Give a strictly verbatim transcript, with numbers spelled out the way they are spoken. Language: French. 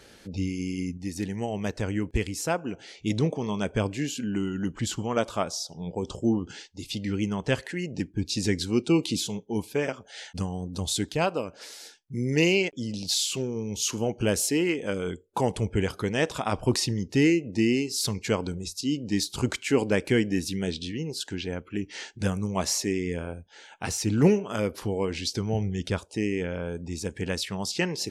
des, des éléments en matériaux périssables, et donc on en a perdu le, le plus souvent la trace. On retrouve des figurines en terre cuite, des petits ex-voto qui sont offerts dans, dans ce cadre, mais ils sont souvent placés, euh, quand on peut les reconnaître, à proximité des sanctuaires domestiques, des structures d'accueil des images divines, ce que j'ai appelé d'un nom assez euh, assez long euh, pour justement m'écarter euh, des appellations anciennes. C'est